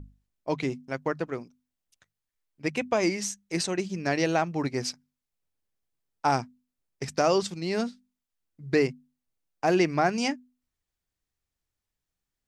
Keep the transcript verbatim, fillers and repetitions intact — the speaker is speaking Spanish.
Ok, la cuarta pregunta. ¿De qué país es originaria la hamburguesa? A. Estados Unidos. B. Alemania.